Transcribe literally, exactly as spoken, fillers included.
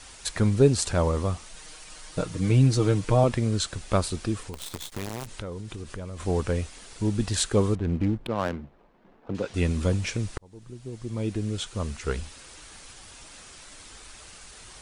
He is convinced, however, that the means of imparting this capacity for sustaining tone to the pianoforte will be discovered in due time, and that the invention probably will be made in this country.